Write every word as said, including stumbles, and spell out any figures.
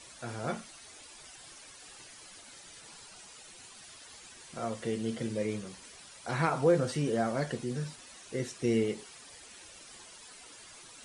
Ajá. Ah, ok, níquel merino. Ajá, bueno, sí, ahora que piensas, este,